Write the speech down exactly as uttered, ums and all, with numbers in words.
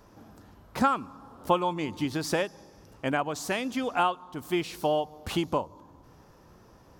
"Come, follow me," Jesus said, "and I will send you out to fish for people."